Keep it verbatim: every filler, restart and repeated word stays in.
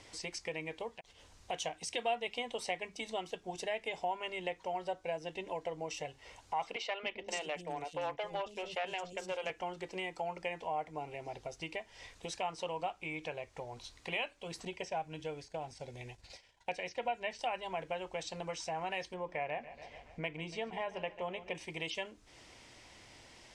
Six करेंगे तो अच्छा। इसके बाद देखें तो सेकंड चीज़ को हमसे पूछ रहा है कि how many electrons are present in outermost shell, आखिरी शेल में कितने इलेक्ट्रॉन है। तो आउटरमोस्ट जो शेल है उसके अंदर इलेक्ट्रॉन्स कितने हैं काउंट करें तो आठ बन रहे हैं हमारे पास, ठीक है। तो इसका आंसर होगा एट इलेक्ट्रॉन्स। क्लियर। तो इस तरीके से आपने जो इसका आंसर देना है। अच्छा, इसके बाद नेक्स्ट आ जाए हमारे पास जो क्वेश्चन नंबर सेवन है, इसमें वो कह रहा है मैग्नीशियम हैज़ इलेक्ट्रॉनिक कन्फिगरेशन